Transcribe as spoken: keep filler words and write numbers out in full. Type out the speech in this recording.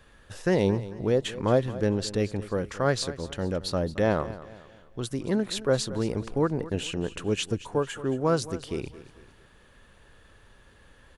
The thing, which might have been mistaken for a tricycle turned upside down, was the inexpressibly important instrument to which the corkscrew was the key.